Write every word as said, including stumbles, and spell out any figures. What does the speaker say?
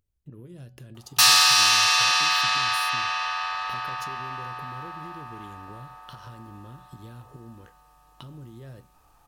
niwe yatandikirize takakyebembera kumara obwire buraingwa aha nyuma yahumura. Amuriat